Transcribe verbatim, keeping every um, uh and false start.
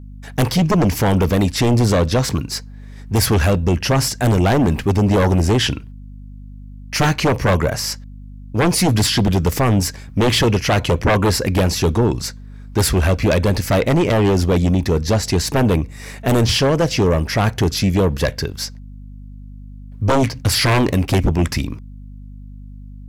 and keep them informed of any changes or adjustments. This will help build trust and alignment within the organization. Track your progress. Once you've distributed the funds, make sure to track your progress against your goals. This will help you identify any areas where you need to adjust your spending and ensure that you're on track to achieve your objectives. Build a strong and capable team.